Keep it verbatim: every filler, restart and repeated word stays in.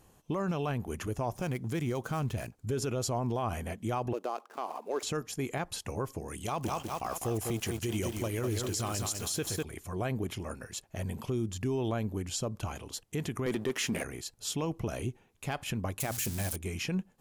Learn a language with authentic video content. Visit us online at Yabla dot com or search the App Store for Yabla. Our full-featured video player is designed specifically for language learners and includes dual language subtitles, integrated dictionaries, slow play, caption-by-caption navigation,